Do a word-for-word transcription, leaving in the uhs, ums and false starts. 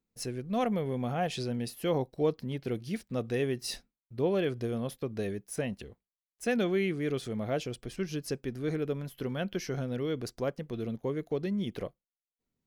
Це від норми, вимагаючи замість цього код NitroGift на дев'ять доларів дев'яносто дев'ять центів. Цей новий вірус-вимагач розповсюджується під виглядом інструменту, що генерує безплатні подарункові коди Nitro.